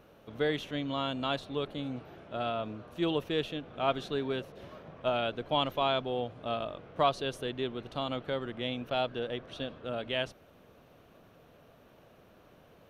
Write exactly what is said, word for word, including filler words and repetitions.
Very streamlined, nice looking, um, fuel efficient, obviously with uh, the quantifiable uh, process they did with the tonneau cover to gain five to eight percent uh, gas.